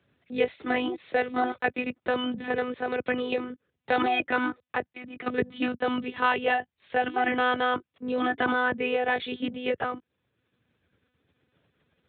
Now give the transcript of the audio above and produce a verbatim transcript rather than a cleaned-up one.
यस्मै सर्वम् अतिरिक्तं धनं समर्पणीयं तमेकम् अत्यधिकवृद्धियुतं विहाय सर्वर्णानां न्यूनतमा देयराशिः दीयताम्।